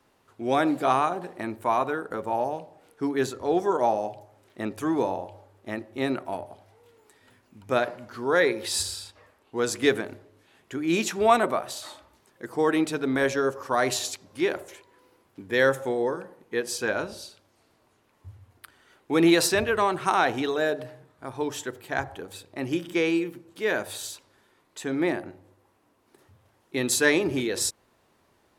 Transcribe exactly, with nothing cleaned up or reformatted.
one God and Father of all, who is over all and through all and in all. But grace was given to each one of us according to the measure of Christ's gift. Therefore, it says, when he ascended on high, he led a host of captives, and he gave gifts to men. In saying he ascended,